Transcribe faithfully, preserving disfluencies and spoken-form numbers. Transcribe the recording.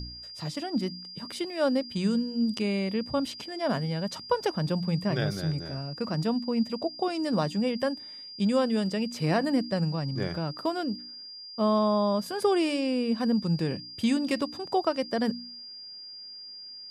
사실은 이제 혁신위원회 비윤계를 포함시키느냐 마느냐가 첫 번째 관전 포인트 아니었습니까? 네네네. 그 관전 포인트를 꼽고 있는 와중에 일단 인유한 위원장이 제안은 했다는 거 아닙니까? 네. 그거는 어, 쓴소리 하는 분들 비윤계도 품고 가겠다는